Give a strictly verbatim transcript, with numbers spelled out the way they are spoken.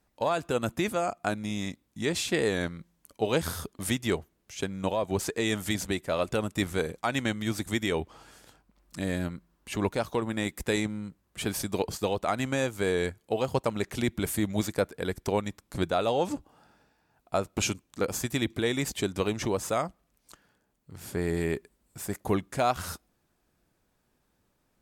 או האלטרנטיבה, אני, יש עורך וידאו, שנורא, והוא עושה איי אם וי'ס בעיקר, אלטרנטיב, אנימה מיוזיק וידאו, שהוא לוקח כל מיני קטעים של סדרות אנימה, ועורך אותם לקליפ לפי מוזיקת אלקטרונית כבדה לרוב, אז פשוט עשיתי לי פלייליסט של דברים שהוא עשה, וזה כל כך